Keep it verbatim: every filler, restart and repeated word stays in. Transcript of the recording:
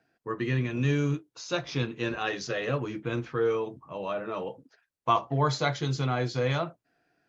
We're beginning a new section in Isaiah. We've been through, oh, I don't know, about four sections in Isaiah.